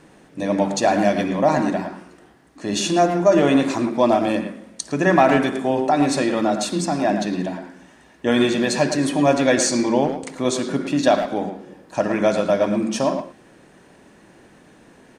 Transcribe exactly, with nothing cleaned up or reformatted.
내가 먹지 아니하겠노라 하니라. 그의 신하들과 여인이 강권하매 그들의 말을 듣고 땅에서 일어나 침상에 앉으니라. 여인의 집에 살찐 송아지가 있으므로 그것을 급히 잡고 가루를 가져다가 뭉쳐